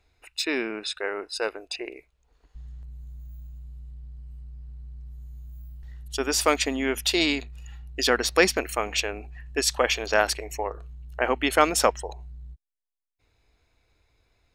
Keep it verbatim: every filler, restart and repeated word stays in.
two square root seven t. So this function u of t is our displacement function this question is asking for. I hope you found this helpful.